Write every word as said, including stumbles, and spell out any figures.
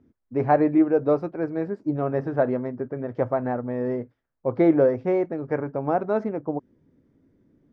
dejar el libro dos o tres meses y no necesariamente tener que afanarme de, ok, lo dejé, tengo que retomar, no, sino como